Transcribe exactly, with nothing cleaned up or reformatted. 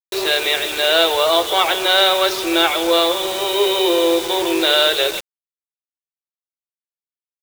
سمعنا وأطعنا واسمع وانظرنا لك